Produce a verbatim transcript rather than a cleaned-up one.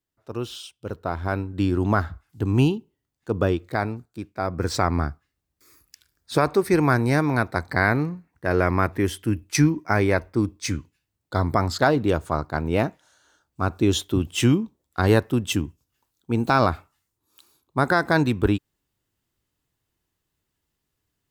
terus bertahan di rumah demi kebaikan kita bersama. Suatu firman-Nya mengatakan dalam Matius tujuh ayat tujuh. Gampang sekali dihafalkan ya. Matius tujuh ayat tujuh. Mintalah, maka akan diberi.